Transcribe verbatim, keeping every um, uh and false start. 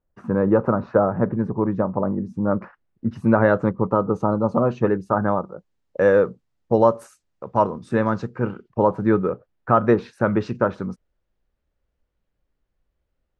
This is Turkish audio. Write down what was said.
İkisine yatın aşağı hepinizi koruyacağım falan gibisinden ikisinin de hayatını kurtardığı sahneden sonra şöyle bir sahne vardı. Ee, Polat pardon Süleyman Çakır Polat'a diyordu. Kardeş sen Beşiktaşlı mısın?